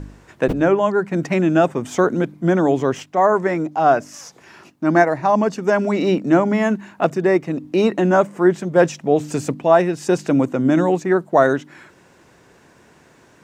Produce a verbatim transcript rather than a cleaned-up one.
that no longer contain enough of certain minerals are starving us. No matter how much of them we eat, no man of today can eat enough fruits and vegetables to supply his system with the minerals he requires